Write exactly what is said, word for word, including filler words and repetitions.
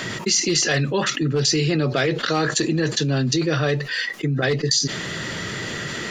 Dies ist ein oft übersehener Beitrag zur internationalen Sicherheit im weitesten Sinne.